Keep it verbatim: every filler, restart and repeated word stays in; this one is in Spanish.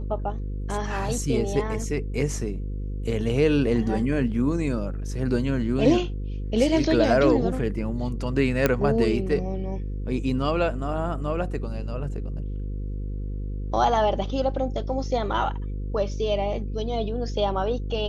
papá. Ajá, Ah, y sí, ese, tenía. ese, ese. Él es el, el Ajá. dueño del Junior. Ese es el dueño del Él Junior. es, él era el Sí, dueño del claro, uf, Junior. él tiene un montón de dinero. Es más, Uy, debiste. no, no. Oye, y no habla, no, no hablaste con él, no hablaste con él. Oh, la verdad es que yo le pregunté cómo se llamaba. Pues sí, era el dueño de Junior, se llamaba y